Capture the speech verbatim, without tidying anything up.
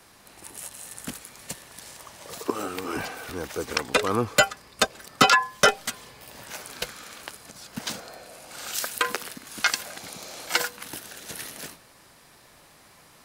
Βάλουμε μια πέτρα από πάνω.